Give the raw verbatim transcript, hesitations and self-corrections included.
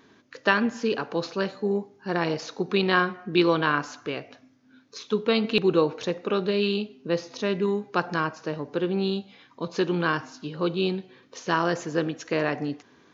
K tanci a poslechu hraje skupina Bylo nás pět. Vstupenky budou v předprodeji ve středu patnáctého prvního od sedmnáct hodin v sále Sezemické radnice.